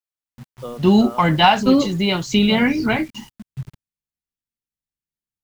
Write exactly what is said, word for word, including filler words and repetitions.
do or does, which is the auxiliary, right?